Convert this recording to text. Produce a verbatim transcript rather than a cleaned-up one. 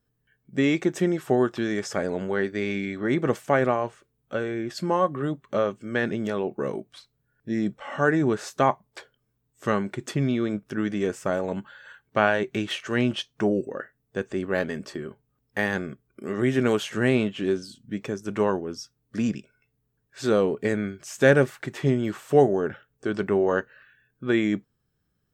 They continue forward through the asylum, where they were able to fight off a small group of men in yellow robes. The party was stopped from continuing through the asylum by a strange door that they ran into. And the reason it was strange is because the door was bleeding. So instead of continue forward through the door, the